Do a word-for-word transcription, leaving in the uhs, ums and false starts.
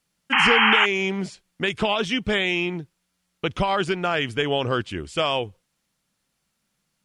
and names may cause you pain, but cars and knives, they won't hurt you. So